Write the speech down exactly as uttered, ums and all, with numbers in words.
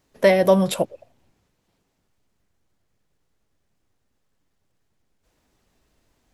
네, 너무 좋아.